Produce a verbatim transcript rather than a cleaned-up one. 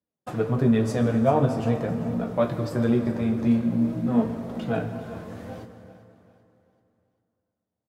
Bet man tie visiem ir galvenais, ir tie narkotikas, tie dalykai, tai, tai, nu,